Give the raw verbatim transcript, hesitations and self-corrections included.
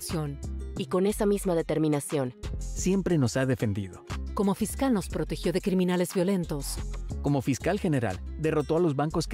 y con esa misma determinación, siempre nos ha defendido. Como fiscal nos protegió de criminales violentos. Como fiscal general, derrotó a los bancos